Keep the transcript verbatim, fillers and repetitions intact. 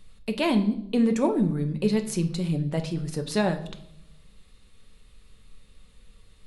Again, in the drawing-room it had seemed to him that he was observed.